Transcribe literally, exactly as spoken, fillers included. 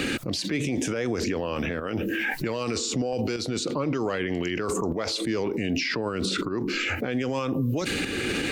I'm speaking today with Ylan Heron. Ylan is small business underwriting leader for Westfield Insurance Group. And Ylan, what